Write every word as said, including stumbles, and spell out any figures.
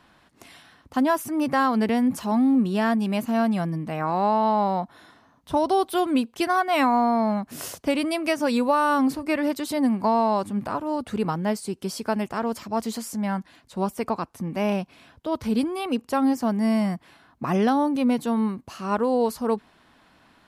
다녀왔습니다. 오늘은 정미아님의 사연이었는데요. 저도 좀 밉긴 하네요. 대리님께서 이왕 소개를 해주시는 거 좀 따로 둘이 만날 수 있게 시간을 따로 잡아주셨으면 좋았을 것 같은데 또 대리님 입장에서는 말 나온 김에 좀 바로 서로